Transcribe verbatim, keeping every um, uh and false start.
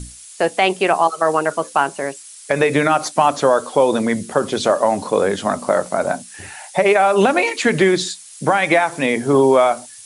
So thank you to all of our wonderful sponsors. And they do not sponsor our clothing. We purchase our own clothing. I just want to clarify that. Hey, uh, let me introduce Brian Gaffney, who uh,